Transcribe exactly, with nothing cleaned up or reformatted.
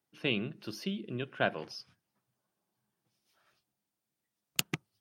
thing to see in your travels.